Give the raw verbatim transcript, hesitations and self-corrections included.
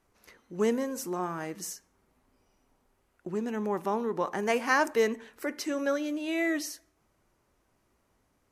Women's lives, women are more vulnerable, and they have been for two million years.